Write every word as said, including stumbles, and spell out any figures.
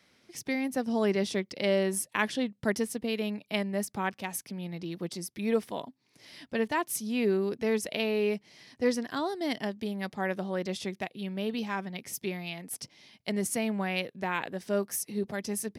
Experience of Holy District is actually participating in this podcast community, which is beautiful. But if that's you, there's a there's an element of being a part of the Holy District that you maybe haven't experienced in the same way that the folks who participate